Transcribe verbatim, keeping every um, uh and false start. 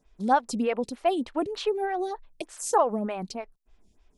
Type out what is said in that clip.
Love to be able to faint, wouldn't you, Marilla? It's so romantic.